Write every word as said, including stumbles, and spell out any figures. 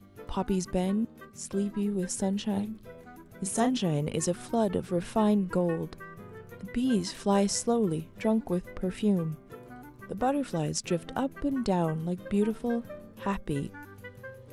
Poppy's bend, sleepy with sunshine. The sunshine is a flood of refined gold. The bees fly slowly, drunk with perfume. The butterflies drift up and down like beautiful, happy